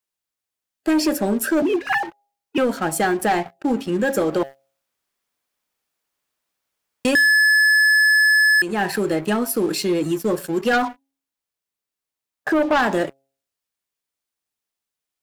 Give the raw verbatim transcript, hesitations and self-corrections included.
但是从侧面看，又好像在不停地走动。亚述的雕塑是一座浮雕，刻画的